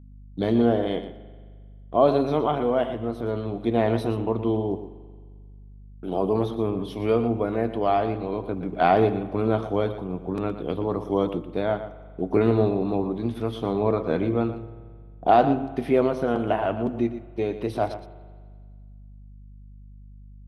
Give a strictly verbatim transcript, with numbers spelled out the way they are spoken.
مع ان اه زي نظام اهل واحد مثلا وكده، يعني مثلا برضو الموضوع مثلا صبيان وبنات وعادي، الموضوع كان بيبقى عادي ان كلنا اخوات، كنا كلنا يعتبر اخوات وبتاع، وكلنا مو- مولودين في نفس العمارة تقريبا. قعدت فيها مثلا لمدة تسع